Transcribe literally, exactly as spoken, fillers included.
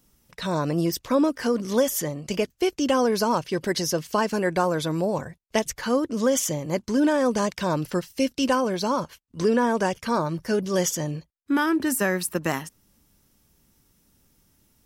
and use promo code LISTEN to get fifty dollars off your purchase of five hundred dollars or more. That's code LISTEN at Blue Nile dot com for fifty dollars off. Blue Nile dot com, code LISTEN. Mom deserves the best.